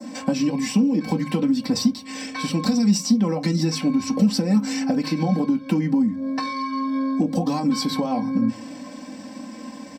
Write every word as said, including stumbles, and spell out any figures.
ingénieurs du son et producteurs de musique classique, se sont très investis dans l'organisation de ce concert avec les membres de Tohu Bohu. Au programme ce soir,